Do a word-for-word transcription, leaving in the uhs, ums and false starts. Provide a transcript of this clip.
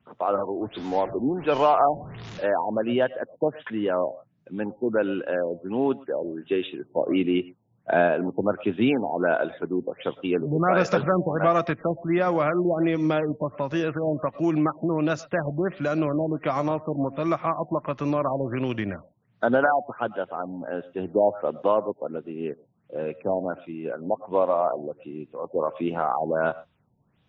على رؤوس المواطنين جراء عمليات التسلية من قبل جنود الجيش الإسرائيلي المتمركزين على الحدود الشرقية. لماذا استخدمت عبارة التسلية؟ وهل يعني ما تستطيع أن تقول نحن نستهدف لأن هنالك عناصر مسلحة أطلقت النار على جنودنا؟ أنا لا أتحدث عن استهداف الضابط الذي كان في المقبرة التي تعثر فيها على